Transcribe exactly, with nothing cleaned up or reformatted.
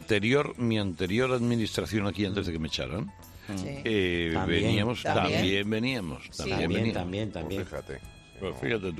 anterior, mi anterior administración aquí, antes de que me echaran, sí. eh, también, veníamos, también, también veníamos. También, sí. también, también. también. Pues fíjate. Pues fíjate tú.